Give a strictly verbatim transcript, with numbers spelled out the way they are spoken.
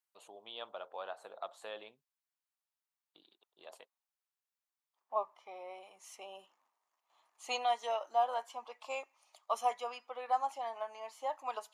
consumían para poder hacer upselling y, y así. Ok, sí. Sí, no, yo la verdad siempre que, o sea, yo vi programación en la universidad como en los